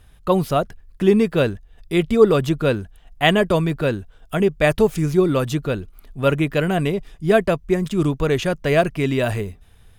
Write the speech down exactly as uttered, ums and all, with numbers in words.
कंसात clinical, aetiological, ॲनाटॉमिकल आणि pathophysiological वर्गीकरणाने या टप्प्यांची रूपरेषा तयार केली आहे.